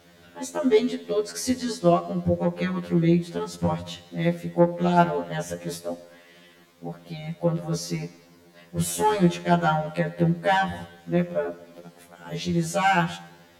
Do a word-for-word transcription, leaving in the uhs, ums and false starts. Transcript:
mas também de todos que se deslocam por qualquer outro meio de transporte. Né? Ficou claro essa questão, porque quando você, o sonho de cada um quer ter um carro, né, para agilizar